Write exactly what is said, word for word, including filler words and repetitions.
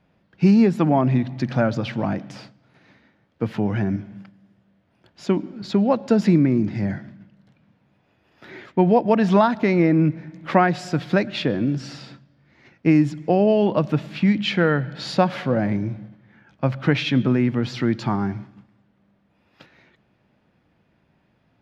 He is the one who declares us right before him. So, so what does he mean here? Well, what, what is lacking in Christ's afflictions is all of the future suffering of Christian believers through time.